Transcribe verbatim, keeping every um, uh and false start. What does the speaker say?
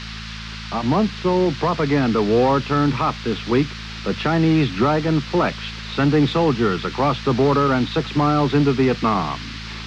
A months-old propaganda war turned hot this week. The Chinese Dragon flexed, sending soldiers across the border and six miles into Vietnam.